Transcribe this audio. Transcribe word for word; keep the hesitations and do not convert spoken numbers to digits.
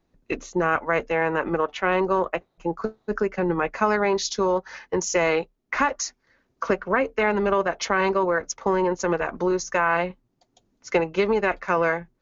it's not right there in that middle triangle, I can quickly come to my color range tool and say cut, click right there in the middle of that triangle where it's pulling in some of that blue sky. It's going to give me that color.